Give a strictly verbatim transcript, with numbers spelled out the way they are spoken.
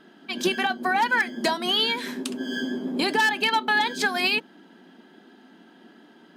Can't keep it up forever, dummy. You gotta give up eventually.